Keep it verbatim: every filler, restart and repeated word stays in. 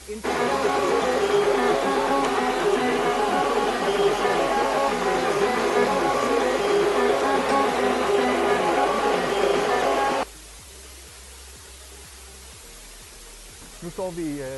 Nu står vi